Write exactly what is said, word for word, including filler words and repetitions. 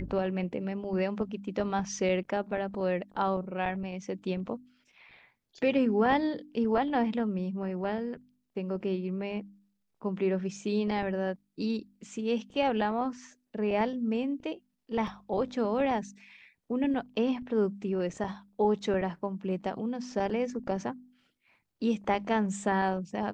Actualmente me mudé un poquitito más cerca para poder ahorrarme ese tiempo, pero Sí, igual, igual no es lo mismo, igual tengo que irme, cumplir oficina, ¿verdad? Y si es que hablamos realmente las ocho horas, uno no es productivo esas ocho horas completas, uno sale de su casa y está cansado, o sea,